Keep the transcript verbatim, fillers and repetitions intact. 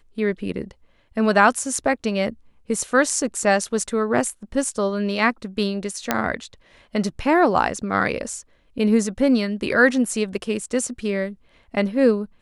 he repeated, and without suspecting it, his first success was to arrest the pistol in the act of being discharged, and to paralyze Marius, in whose opinion the urgency of the case disappeared, and who,